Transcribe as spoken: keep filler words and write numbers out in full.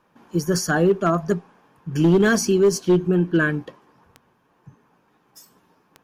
is the site of the Gleena Sewage Treatment Plant.